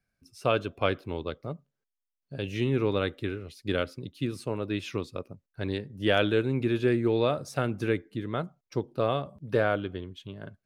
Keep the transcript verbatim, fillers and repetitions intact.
Sadece Python'a odaklan. Eee, junior olarak girer girersin. iki yıl sonra değişir o zaten. Hani, diğerlerinin gireceği yola sen direkt girmen çok daha değerli benim için yani.